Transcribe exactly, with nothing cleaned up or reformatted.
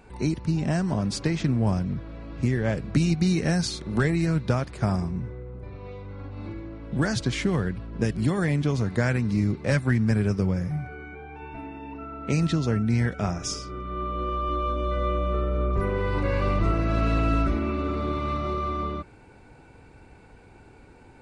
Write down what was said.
eight p.m. on Station one, here at b b s radio dot com. Rest assured that your angels are guiding you every minute of the way. Angels are near us.